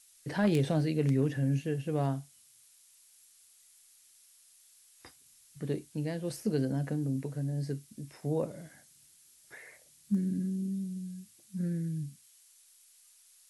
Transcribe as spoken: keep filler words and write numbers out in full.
它也算是一个旅游城市，是吧？不对，你刚才说四个人，那根本不可能是普洱。嗯嗯。